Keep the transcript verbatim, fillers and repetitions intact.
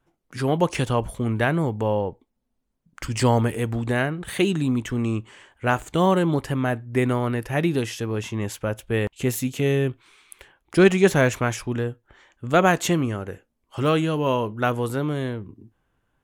شما با کتاب خوندن و با تو جامعه بودن خیلی میتونی رفتار متمدنانه تری داشته باشی نسبت به کسی که جای دیگه سرش مشغوله و بچه میاره، حالا یا با لوازم